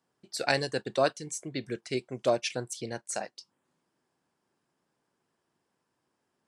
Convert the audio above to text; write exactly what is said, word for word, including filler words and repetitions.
zu einer der bedeutendsten Bibliotheken Deutschlands jener Zeit.